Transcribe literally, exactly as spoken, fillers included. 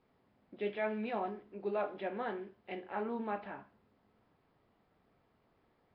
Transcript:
Jajangmyeon, Gulab Jamun, and Alu Matar.